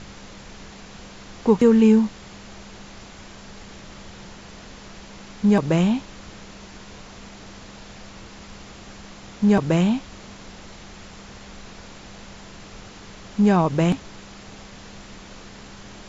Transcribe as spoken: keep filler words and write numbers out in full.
Cuộc phiêu lưu. Nhỏ bé. Nhỏ bé. Nhỏ bé.